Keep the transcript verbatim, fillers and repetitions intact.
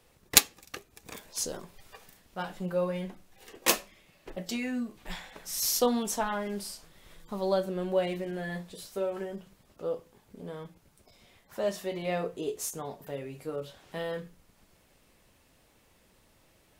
So that can go in. I do sometimes have a Leatherman wave in there, just thrown in, but you know, first video, it's not very good. Um,